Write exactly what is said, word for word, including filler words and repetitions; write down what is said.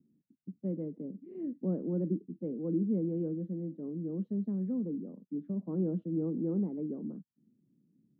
对对对，我我的理对我理解的牛油就是那种牛身上肉的油。你说黄油是牛牛奶的油吗？